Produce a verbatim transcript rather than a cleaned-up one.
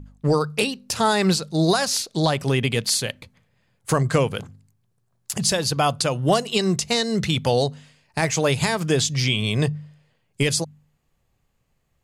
were eight times less likely to get sick from COVID. It says about uh, one in ten people actually have this gene. It's